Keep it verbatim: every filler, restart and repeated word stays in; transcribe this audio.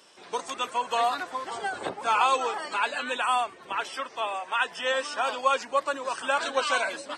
برفض الفوضى، التعاون مع الامن العام، مع الشرطه، مع الجيش، هذا واجب وطني واخلاقي وشرعي.